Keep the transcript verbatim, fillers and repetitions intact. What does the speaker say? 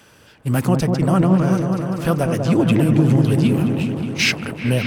Il m'a contacté, non, non, non, non, faire de la radio du lundi au vendredi. Choc, merde.